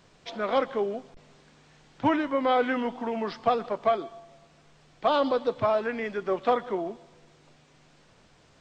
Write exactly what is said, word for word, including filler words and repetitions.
نغر کوو پولې به معلوم کړو موږ پل په پل پام به د پالنې د دفتر کوو